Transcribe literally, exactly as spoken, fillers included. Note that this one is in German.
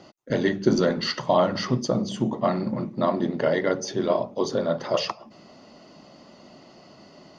Er legte seinen Strahlenschutzanzug an und nahm den Geigerzähler aus seiner Tasche.